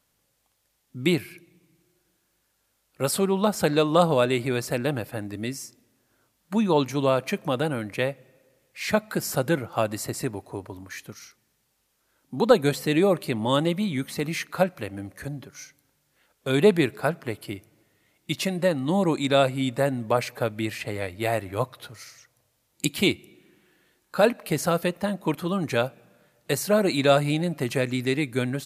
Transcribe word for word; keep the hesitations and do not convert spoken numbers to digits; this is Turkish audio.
bir. Resulullah sallallahu aleyhi ve sellem Efendimiz, bu yolculuğa çıkmadan önce şakkı sadır hadisesi vuku bulmuştur. Bu da gösteriyor ki manevi yükseliş kalple mümkündür. Öyle bir kalple ki, içinde nur-u ilahiden başka bir şeye yer yoktur. iki. Kalp kesafetten kurtulunca, esrar-ı ilahinin tecellileri gönlü